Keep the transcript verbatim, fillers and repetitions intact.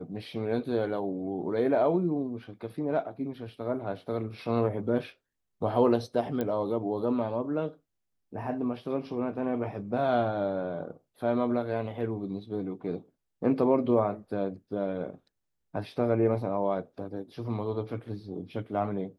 مش إمكانيات لو قليلة قوي ومش هتكفيني، لأ أكيد مش هشتغلها، هشتغل في الشغلانة ما بحبهاش وأحاول أستحمل أو أجاب وأجمع مبلغ لحد ما أشتغل شغلانة تانية بحبها فيها مبلغ يعني حلو بالنسبة لي وكده. أنت برضو هت... هت- هتشتغل إيه مثلا، أو هت- هتشوف الموضوع ده بشكل بشكل عامل إيه؟